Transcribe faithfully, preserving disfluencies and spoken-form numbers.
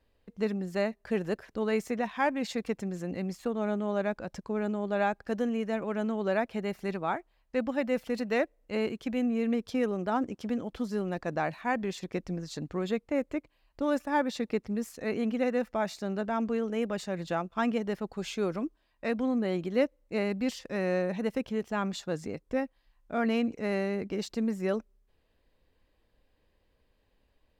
kırdık. Dolayısıyla her bir şirketimizin emisyon oranı olarak, atık oranı olarak, kadın lider oranı olarak hedefleri var. Ve bu hedefleri de e, iki bin yirmi iki yılından iki bin otuz yılına kadar her bir şirketimiz için projekte ettik. Dolayısıyla her bir şirketimiz e, ilgili hedef başlığında ben bu yıl neyi başaracağım, hangi hedefe koşuyorum, e, bununla ilgili e, bir e, hedefe kilitlenmiş vaziyette. Örneğin e, geçtiğimiz yıl